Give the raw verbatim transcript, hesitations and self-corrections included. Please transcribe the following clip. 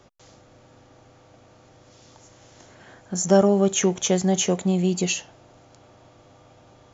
здорово чукча значок не видишь